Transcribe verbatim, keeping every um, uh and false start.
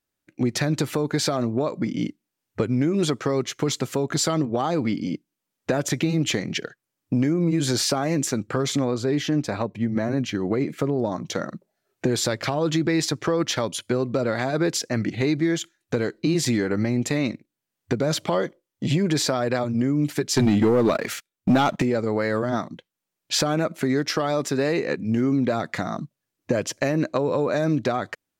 We tend to focus on what we eat, but Noom's approach puts the focus on why we eat. That's a game changer. Noom uses science and personalization to help you manage your weight for the long term. Their psychology-based approach helps build better habits and behaviors that are easier to maintain. The best part? You decide how Noom fits into your life, not the other way around. Sign up for your trial today at Noom dot com. That's N O O M dot com.